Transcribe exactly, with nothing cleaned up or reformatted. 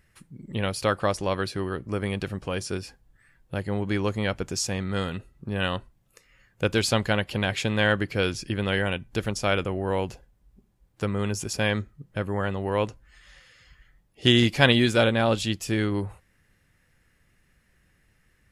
you know, star-crossed lovers who are living in different places, like, and we'll be looking up at the same moon, you know, that there's some kind of connection there, because even though you're on a different side of the world, the moon is the same everywhere in the world. He kind of used that analogy to